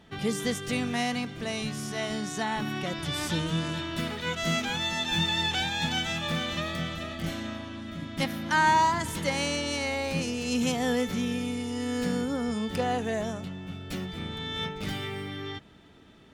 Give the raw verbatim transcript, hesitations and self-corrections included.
'Cause there's too many places I've got to see. If I stay here with you, girl,